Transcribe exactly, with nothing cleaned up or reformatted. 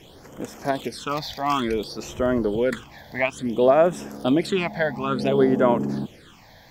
This pack is so strong that it's destroying the wood. We got some gloves. Uh, make sure you have a pair of gloves, that way you don't